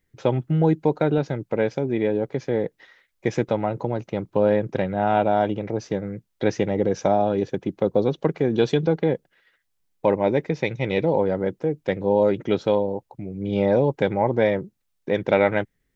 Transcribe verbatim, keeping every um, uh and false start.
son muy pocas las empresas, diría yo, que se, que se toman como el tiempo de entrenar a alguien recién, recién egresado y ese tipo de cosas, porque yo siento que por más de que sea ingeniero, obviamente tengo incluso como miedo o temor de, de entrar a una empresa